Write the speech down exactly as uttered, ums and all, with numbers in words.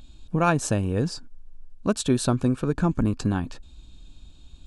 What I say is, let's do something for the company tonight.